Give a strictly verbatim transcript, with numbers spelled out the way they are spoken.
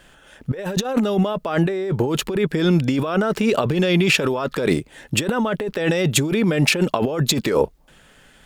બે હજાર નવમાં પાંડેએ ભોજપુરી ફિલ્મ દીવાનાથી અભિનયની શરૂઆત કરી, જેના માટે તેણે જ્યુરી મેન્શન એવોર્ડ જીત્યો.